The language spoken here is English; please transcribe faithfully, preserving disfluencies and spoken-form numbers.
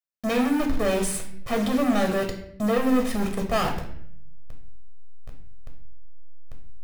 Knowing the place had given Margaret no real food for thought.